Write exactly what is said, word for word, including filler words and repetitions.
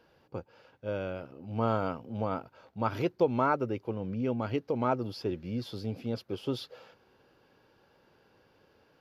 Uma, uma, uma retomada da economia, uma retomada dos serviços, enfim, as pessoas